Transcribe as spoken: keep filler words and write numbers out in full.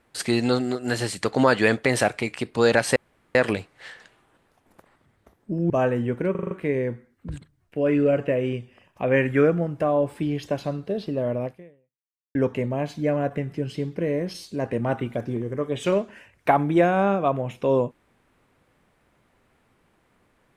Es que no, no- necesito como ayuda en pensar qué, qué poder hacerle. Uh, vale, yo creo que puedo ayudarte ahí. A ver, yo he montado fiestas antes y la verdad que lo que más llama la atención siempre es la temática, tío. Yo creo que eso cambia, vamos, todo.